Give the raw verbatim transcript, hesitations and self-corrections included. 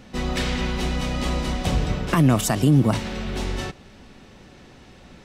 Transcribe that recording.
A nosa lingua.